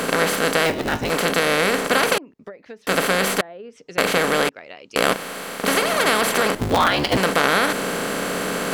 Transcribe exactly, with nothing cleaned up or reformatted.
the rest of the day with nothing to do. But I think breakfast for the first date is actually a really great idea. Does anyone else drink wine in the bar?